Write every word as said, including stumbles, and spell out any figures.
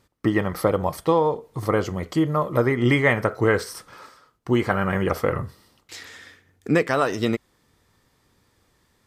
πήγαινε φέρε μου αυτό, βρέζουμε εκείνο. Δηλαδή λίγα είναι τα quest που είχαν ένα ενδιαφέρον. Ναι, καλά, γενικά